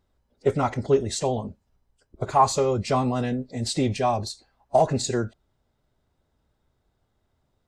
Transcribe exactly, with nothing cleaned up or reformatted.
if not completely stolen. Picasso, John Lennon, and Steve Jobs all considered